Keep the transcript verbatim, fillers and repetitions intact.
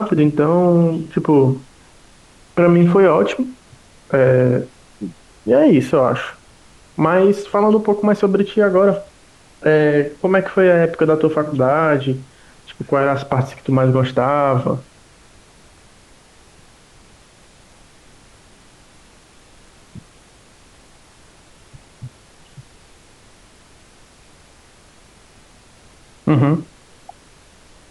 rápido, então, tipo, pra mim foi ótimo. É, e é isso, eu acho. Mas falando um pouco mais sobre ti agora, é, como é que foi a época da tua faculdade? Tipo, quais eram as partes que tu mais gostava? Uhum.